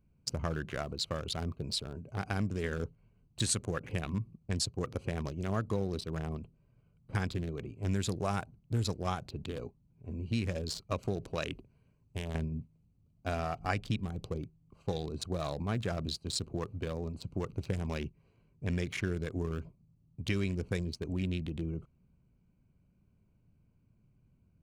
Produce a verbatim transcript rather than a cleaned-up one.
It's the harder job as far as I'm concerned. I, I'm there to support him and support the family. You know, our goal is around continuity, and there's a lot, there's a lot to do, and he has a full plate, and uh, I keep my plate full as well. My job is to support Bill and support the family and make sure that we're doing the things that we need to do to